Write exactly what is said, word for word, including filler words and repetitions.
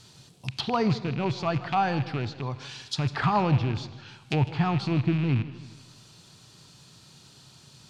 A place that no psychiatrist or psychologist or counselor can meet.